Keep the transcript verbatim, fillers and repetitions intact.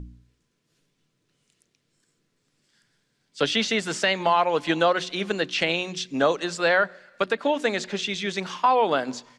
So she sees the same model. If you'll notice, even the change note is there. But the cool thing is because she's using HoloLens,